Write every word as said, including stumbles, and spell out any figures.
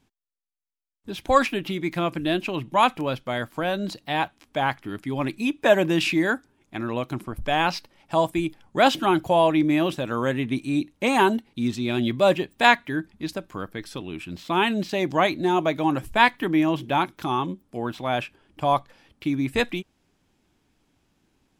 This portion of T V Confidential is brought to us by our friends at Factor. If you want to eat better this year and are looking for fast, healthy, restaurant-quality meals that are ready to eat and easy on your budget, Factor is the perfect solution. Sign and save right now by going to factormeals.com forward slash talk TV50.